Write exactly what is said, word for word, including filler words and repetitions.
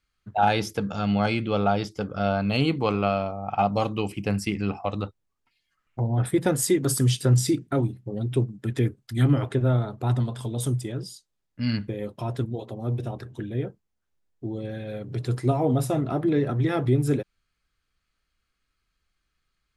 انت عايز تبقى معيد ولا عايز تبقى نايب ولا برضه في تنسيق للحوار ده؟ هو في تنسيق بس مش تنسيق قوي. هو انتوا بتتجمعوا كده بعد ما تخلصوا امتياز امم. في قاعة المؤتمرات بتاعة الكلية، وبتطلعوا مثلا قبل قبلها بينزل